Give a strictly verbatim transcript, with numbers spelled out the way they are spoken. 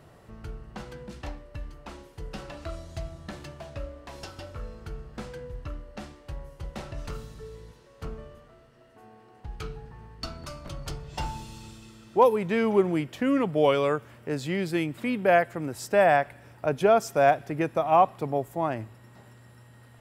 What we do when we tune a boiler is using feedback from the stack, adjust that to get the optimal flame.